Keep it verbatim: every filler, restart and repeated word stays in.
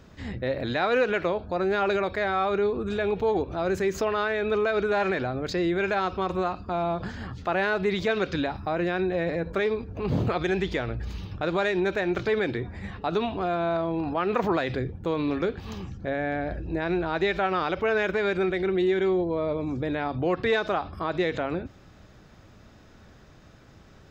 എല്ലാവരും അല്ല കേട്ടോ, കുറഞ്ഞ ആളുകളൊക്കെ ആ ഒരു ഇതിലങ്ങ് പോകും, ആ ഒരു സേഫ് സോണാ എന്നുള്ള ഒരു ധാരണയിലാണ്. പക്ഷേ ഇവരുടെ ആത്മാർത്ഥത പറയാതിരിക്കാൻ പറ്റില്ല, അവർ ഞാൻ എത്രയും അഭിനന്ദിക്കുകയാണ്. അതുപോലെ ഇന്നത്തെ എൻ്റർടൈൻമെൻറ്റ് അതും വണ്ടർഫുള്ളായിട്ട് തോന്നുന്നുണ്ട്. ഞാൻ ആദ്യമായിട്ടാണ്, ആലപ്പുഴ നേരത്തെ വരുന്നുണ്ടെങ്കിലും ഈ ഒരു പിന്നെ ബോട്ട് യാത്ര ആദ്യമായിട്ടാണ്.